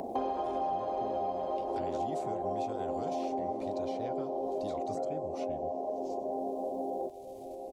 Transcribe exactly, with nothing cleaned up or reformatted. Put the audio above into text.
Regie führten Michael Rösch und Peter Scherer, die auch das Drehbuch schrieben.